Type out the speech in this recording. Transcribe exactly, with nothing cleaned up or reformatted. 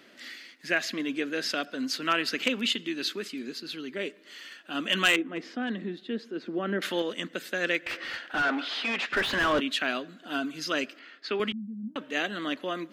He's asked me to give this up, and so Nadia's like, hey, we should do this with you. This is really great. Um, and my, my son, who's just this wonderful, empathetic, um, huge personality child, um, he's like, so what are you giving up, Dad? And I'm like, well, I'm